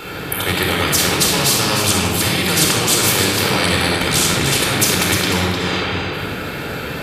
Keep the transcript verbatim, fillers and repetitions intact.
Mit Innovationsmaßnahmen sowie das große Feld der eigenen Persönlichkeitsentwicklung